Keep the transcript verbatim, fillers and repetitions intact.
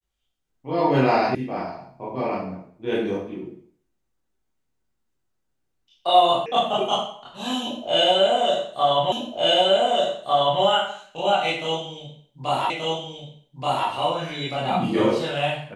เพราะว่าเวลาที่ป่าเขากำลังเลื่อนยศอยู่อ๋อเอออ๋อเอออ๋อเพราะว่าเพราะว่าไอ้ตรงบ่าไอ้ตรงบ่าเขามันมีประดับไม่มียศยศใช่ไหม